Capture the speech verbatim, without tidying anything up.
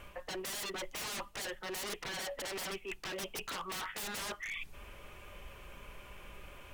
atender en deseos personales y poder hacer análisis políticos más finos